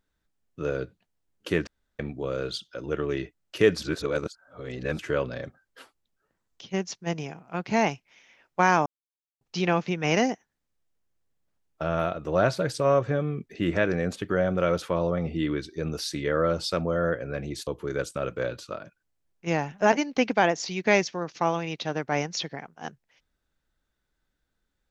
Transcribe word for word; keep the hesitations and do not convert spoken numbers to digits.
the kid's name was literally Kids Zuzuelis, trail name. Kids Menu. Okay. Wow. Do you know if he made it? Uh, the last I saw of him, he had an Instagram that I was following. He was in the Sierra somewhere, and then he's hopefully that's not a bad sign. Yeah, I didn't think about it. So you guys were following each other by Instagram then?